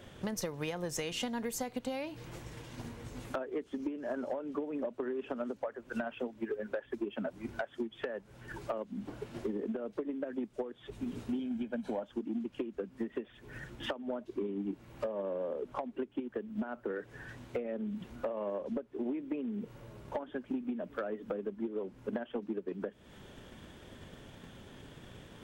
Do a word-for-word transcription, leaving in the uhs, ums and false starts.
It's a realization, Undersecretary? Uh, it's been an ongoing operation on the part of the National Bureau of Investigation. As we've said, um, the preliminary reports being given to us would indicate that this is somewhat a uh, complicated matter, and uh, but we've been constantly been apprised by the Bureau, the National Bureau of Investigation.